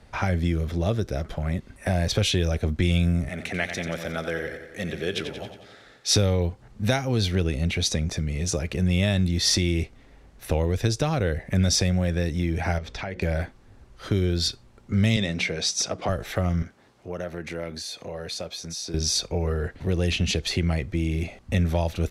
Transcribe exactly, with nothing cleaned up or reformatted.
high view of love at that point, uh, especially like of being and connecting with another individual. So that was really interesting to me, is like in the end, you see Thor with his daughter in the same way that you have Taika, whose main interests, apart from whatever drugs or substances or relationships he might be involved with